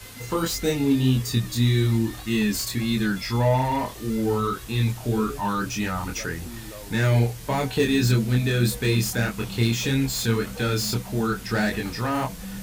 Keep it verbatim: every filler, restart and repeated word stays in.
first thing we need to do is to either draw or import our geometry. Now, Bobcat is a Windows-based application, so it does support drag and drop,